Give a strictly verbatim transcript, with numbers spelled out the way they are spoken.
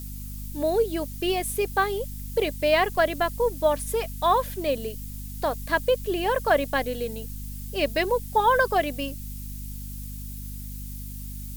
ମୁଁ U P S C ପାଇଁ prepare କରିବାକୁ ବର୍ଷେ ଅଫ୍ ନେଲି, ତଥାପି କ୍ଲିୟର୍ କରିପାରିଲିନି । ଏବେ ମୁଁ କ'ଣ କରିବି?